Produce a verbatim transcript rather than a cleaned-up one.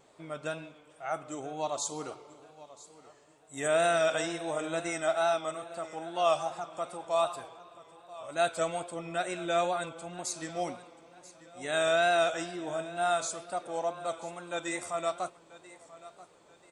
محمدا عبده ورسوله يا أيها الذين آمنوا اتقوا الله حق تقاته ولا تموتن إلا وأنتم مسلمون يا أيها الناس اتقوا ربكم الذي خلقكم